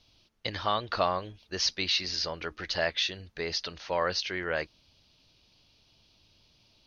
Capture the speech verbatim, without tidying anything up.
In Hong Kong, this species is under protection based on forestry regulations.